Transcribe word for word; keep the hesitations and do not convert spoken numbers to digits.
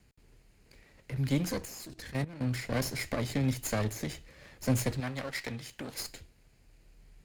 Im Gegensatz zu Tränen und Schweiß ist Speichel nicht salzig, sonst hätte man ja auch ständig Durst.